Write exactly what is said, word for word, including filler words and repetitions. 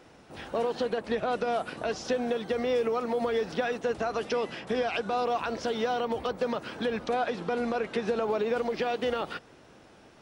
رصدت لهذا السن الجميل والمميز. جائزة هذا الشوط هي عبارة عن سيارة مقدمة للفائز بالمركز الأول. إذا مشاهدينا